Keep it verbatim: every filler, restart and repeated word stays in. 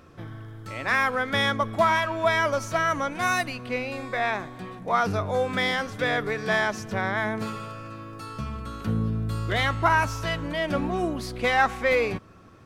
And I remember quite well the summer night he came back was the old man's very last time. Grandpa sitting in the Moose Cafe